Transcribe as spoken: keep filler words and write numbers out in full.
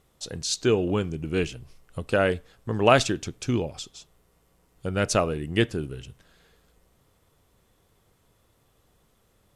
and still win the division, okay? Remember, last year it took two losses, and that's how they didn't get to the division.